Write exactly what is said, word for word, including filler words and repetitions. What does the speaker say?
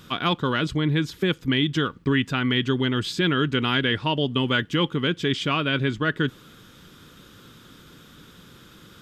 Alcaraz win his fifth major. Three-time major winner Sinner denied a hobbled Novak Djokovic a shot at his record